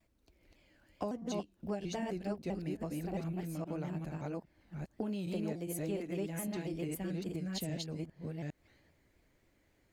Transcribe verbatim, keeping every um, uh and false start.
Oggi guardate proprio me vostra mamma immacolata, unite nelle schiere degli angeli e delle zanne del cielo,